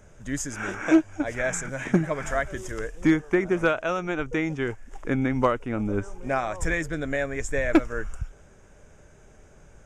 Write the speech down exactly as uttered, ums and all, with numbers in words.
seduces me, I guess, and I become attracted to it. Do you think there's an element of danger in embarking on this? No, today's been the manliest day I've ever